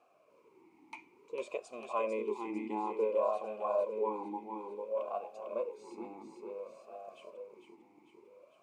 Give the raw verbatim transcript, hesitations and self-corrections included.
So just get some pine needles from the garden or somewhere warm, add it to the mix.